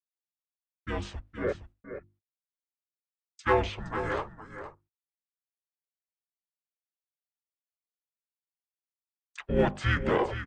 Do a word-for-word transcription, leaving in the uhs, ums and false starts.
叫什么？叫什么呀？我记得。